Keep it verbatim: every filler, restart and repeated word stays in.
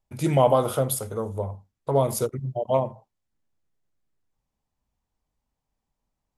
تيم مع بعض خمسة كده في بعض، طبعا سافرنا مع بعض.